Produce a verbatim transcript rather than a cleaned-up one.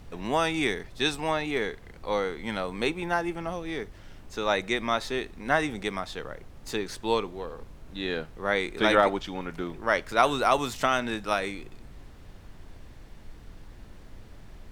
in one year, just one year, or, you know, maybe not even a whole year, to, like, get my shit, not even get my shit right, to explore the world. Yeah. Right? Figure like, out what you want to do. Right, because I was, I was trying to, like,